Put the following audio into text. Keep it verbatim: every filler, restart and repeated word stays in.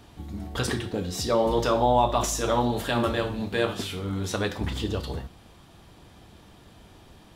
presque toute ma vie. Si en enterrement, à part si c'est vraiment mon frère, ma mère ou mon père, je, ça va être compliqué d'y retourner.